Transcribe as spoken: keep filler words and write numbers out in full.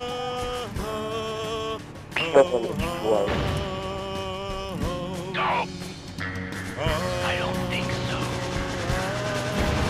I don't think so.